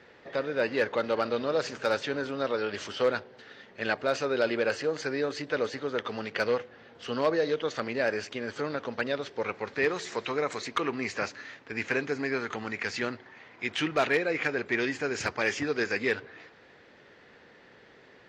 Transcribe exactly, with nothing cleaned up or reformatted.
La tarde de ayer, cuando abandonó las instalaciones de una radiodifusora, en la Plaza de la Liberación se dieron cita a los hijos del comunicador, su novia y otros familiares, quienes fueron acompañados por reporteros, fotógrafos y columnistas de diferentes medios de comunicación. Itzul Barrera, hija del periodista desaparecido desde ayer,